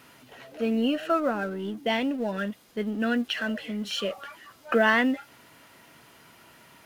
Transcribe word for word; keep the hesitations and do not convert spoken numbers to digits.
The new Ferrari then won the non-championship Gran